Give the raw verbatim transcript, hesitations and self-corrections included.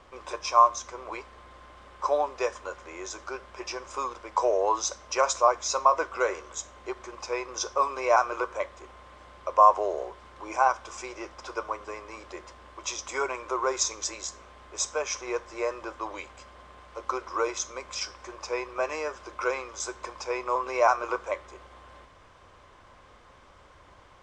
To chance, can we? Corn definitely is a good pigeon food because, just like some other grains, it contains only amylopectin. Above all, we have to feed it to them when they need it, which is during the racing season, especially at the end of the week. A good race mix should contain many of the grains that contain only amylopectin.